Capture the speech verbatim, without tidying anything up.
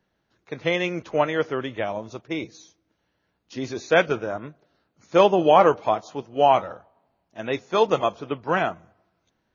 containing twenty or thirty gallons apiece. Jesus said to them, "Fill the water pots with water." And they filled them up to the brim.